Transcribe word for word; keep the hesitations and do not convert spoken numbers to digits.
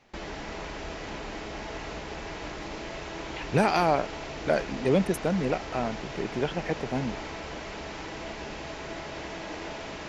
لا لا يا بنتي استني، لا انت انت داخله في حته تانيه.